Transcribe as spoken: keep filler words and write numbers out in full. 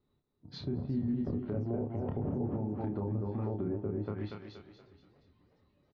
Ceci illustre clairement une profonde volonté d'enracinement de l'État du service.